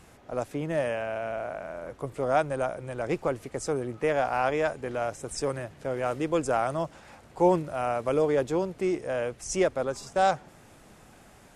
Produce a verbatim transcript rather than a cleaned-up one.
alla fine eh, confluirà nella, nella riqualificazione dell'intera area della stazione ferroviaria di Bolzano con eh, valori aggiunti eh, sia per la città